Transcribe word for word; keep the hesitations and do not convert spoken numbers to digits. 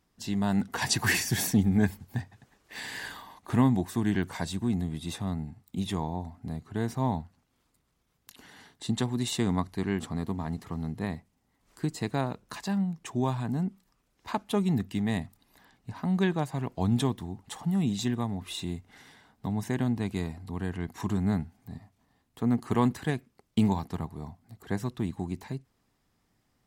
지만 가지고 있을 수 있는 네. 그런 목소리를 가지고 있는 뮤지션이죠. 네, 그래서 진짜 후디 씨의 음악들을 전에도 많이 들었는데 그 제가 가장 좋아하는 팝적인 느낌의 한글 가사를 얹어도 전혀 이질감 없이 너무 세련되게 노래를 부르는 네, 저는 그런 트랙인 것 같더라고요. 그래서 또 이 곡이 타이